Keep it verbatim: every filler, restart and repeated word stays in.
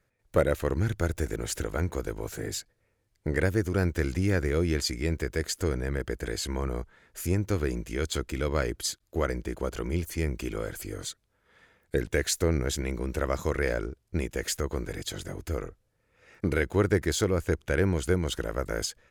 Para formar parte de nuestro banco de voces, grabe durante el día de hoy el siguiente texto en eme pe tres mono, ciento veintiocho kilobytes, cuarenta y cuatro mil cien kilohercios. El texto no es ningún trabajo real, ni texto con derechos de autor. Recuerde que solo aceptaremos demos grabadas